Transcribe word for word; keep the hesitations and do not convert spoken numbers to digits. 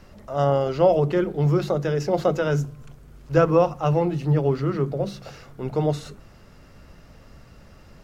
un genre auquel on veut s'intéresser. On s'intéresse d'abord avant de venir au jeu, je pense. On ne commence